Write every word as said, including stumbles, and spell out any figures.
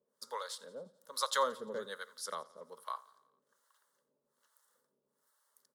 boleśnie, nie? Tam zaciąłem się może, nie wiem, z raz albo dwa.